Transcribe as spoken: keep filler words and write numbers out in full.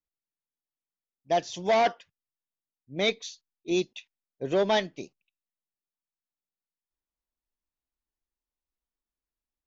That's what makes it romantic.